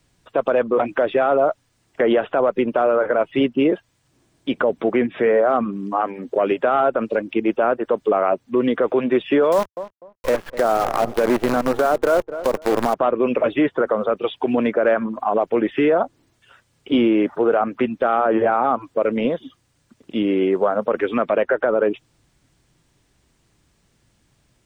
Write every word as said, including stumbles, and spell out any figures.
aquesta paret blanquejada que ja estava pintada de grafitis i que ho puguin fer amb, amb qualitat, amb tranquil·litat i tot plegat. L'única condició és que ens avisin a nosaltres per formar part d'un registre que nosaltres comunicarem a la policia i podran pintar allà amb permís i, bueno, perquè és una paret que quedarà